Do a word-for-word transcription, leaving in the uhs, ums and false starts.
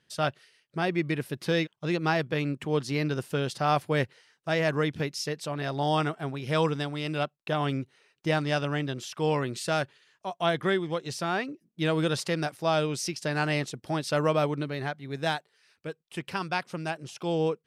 So maybe a bit of fatigue. I think it may have been towards the end of the first half where they had repeat sets on our line and we held, and then we ended up going down the other end and scoring. So I agree with what you're saying. You know, we've got to stem that flow. It was sixteen unanswered points, so Robbo wouldn't have been happy with that. But to come back from that and score